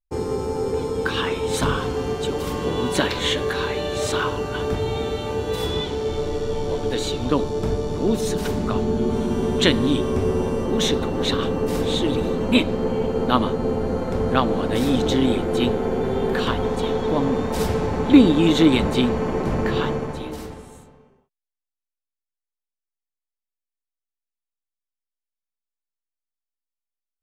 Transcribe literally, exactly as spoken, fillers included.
凯撒就不再是凯撒了。我们的行动如此崇高，正义不是屠杀，是理念。那么，让我的一只眼睛看见光明，另一只眼睛看见。